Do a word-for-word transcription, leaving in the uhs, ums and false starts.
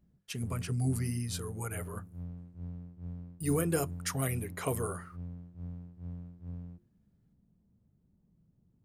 watching a bunch of movies or whatever, you end up trying to cover